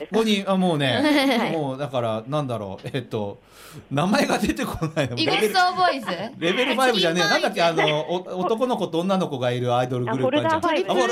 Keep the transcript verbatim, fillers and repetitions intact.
ごにんあもうね、はい、もうだからなんだろうえっと名前が出てこないのイグストボーイズレベルごじゃねえなんだっけあの男の子と女の子がいるアイドルグループあるじゃん